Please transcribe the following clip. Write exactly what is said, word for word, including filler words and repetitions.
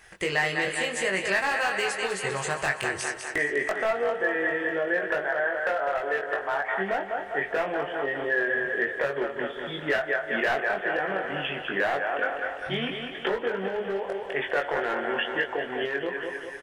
De la emergencia declarada después de los ataques. He pasado de la alerta naranja a alerta máxima. Estamos en el estado vigilia pirata, se llama Vigi Pirata, y todo el mundo está con angustia, con miedo.